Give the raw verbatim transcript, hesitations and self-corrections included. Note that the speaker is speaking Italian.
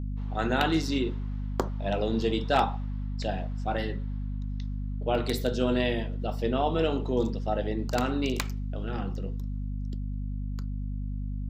analisi è la longevità, cioè fare qualche stagione da fenomeno è un conto, fare venti anni è un altro.